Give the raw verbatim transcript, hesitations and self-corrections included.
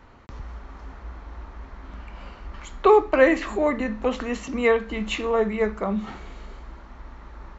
что происходит после смерти человека